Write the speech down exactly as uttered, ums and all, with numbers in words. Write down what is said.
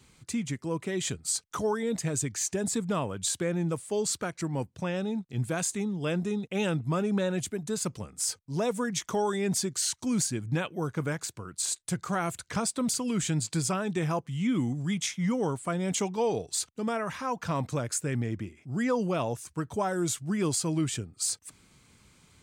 strategic locations. Corient has extensive knowledge spanning the full spectrum of planning, investing, lending, and money management disciplines. Leverage Corient's exclusive network of experts to craft custom solutions designed to help you reach your financial goals, no matter how complex they may be. Real wealth requires real solutions.